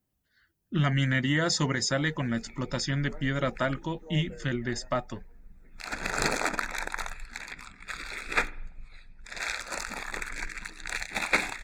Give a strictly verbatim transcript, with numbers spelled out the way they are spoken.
La minería sobresale con la explotación de piedra talco y feldespato.